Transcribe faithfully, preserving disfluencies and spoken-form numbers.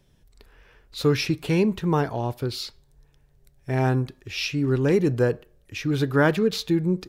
So she came to my office and she related that she was a graduate student